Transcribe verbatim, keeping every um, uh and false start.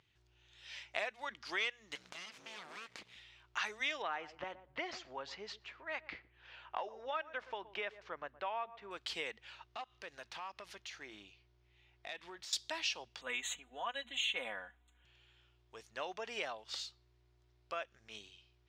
Edward grinned and gave me a wink. I realized that this was his trick. A wonderful gift from a dog to a kid, up in the top of a tree. Edward's special place he wanted to share with nobody else but me.